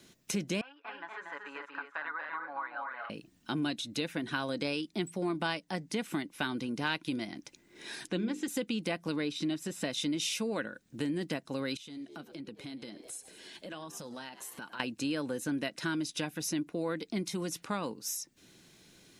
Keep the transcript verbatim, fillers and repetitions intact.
Today in Mississippi is Confederate Memorial Day, a much different holiday informed by a different founding document. The Mississippi Declaration of Secession is shorter than the Declaration of Independence. It also lacks the idealism that Thomas Jefferson poured into his prose.